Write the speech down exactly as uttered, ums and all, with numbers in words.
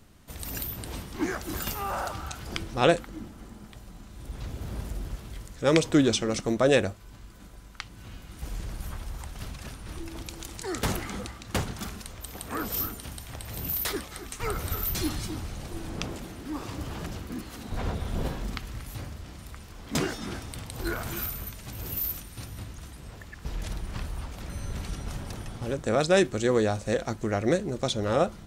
Vale. Quedamos tuyos solos, compañero. Vale, te vas de ahí, pues yo voy a, hacer, a curarme, no pasa nada.